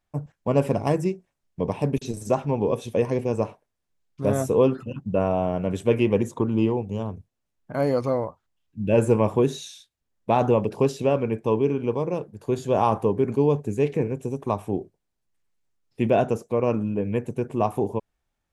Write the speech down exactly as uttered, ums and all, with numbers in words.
وانا في العادي ما بحبش الزحمه، ما بوقفش في اي حاجه فيها زحمه. آه. بس قلت لا، ده انا مش باجي باريس كل يوم يعني، ايوه طبعا. لازم اخش. بعد ما بتخش بقى من الطوابير اللي بره، بتخش بقى على الطوابير جوه، التذاكر ان انت تطلع فوق، في بقى تذكره ان انت تطلع فوق